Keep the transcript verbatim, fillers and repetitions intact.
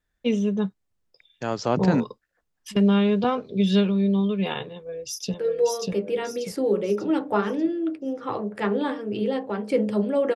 İzledim. Ya zaten O senaryodan güzel oyun olur yani. Böyle isteyeceğim, Tôi böyle mua isteyeceğim, cái böyle isteyeceğim, tiramisu ở böyle đấy cũng isteyeceğim. là quán họ gắn là ý là quán truyền thống lâu